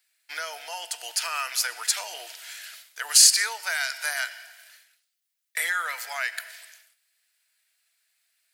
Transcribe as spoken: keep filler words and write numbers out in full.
No, multiple times they were told, there was still that that air of like,